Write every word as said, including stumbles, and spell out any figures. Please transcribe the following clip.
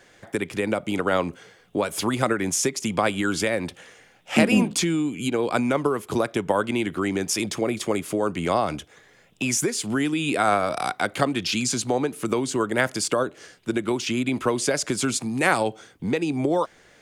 that it could end up being around, what, three hundred sixty by year's end, heading mm-hmm. to, you know, a number of collective bargaining agreements in twenty twenty-four and beyond. Is this really uh, a come-to-Jesus moment for those who are going to have to start the negotiating process? Because there's now many more